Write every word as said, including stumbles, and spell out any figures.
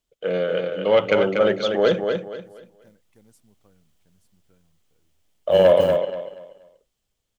آه، اللي هو كان الملك اسمه ايه؟ كان كان اسمه تايم كان اسمه تايم تقريبا. اه اه آه.